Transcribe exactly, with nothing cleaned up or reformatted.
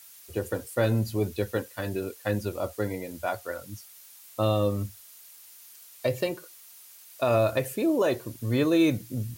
different friends with different kind of kinds of upbringing and backgrounds. Um, I think uh, I feel like really